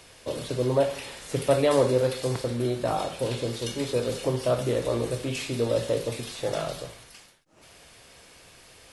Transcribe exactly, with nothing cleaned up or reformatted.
Secondo me, se parliamo di responsabilità, cioè nel senso tu sei responsabile quando capisci dove sei posizionato.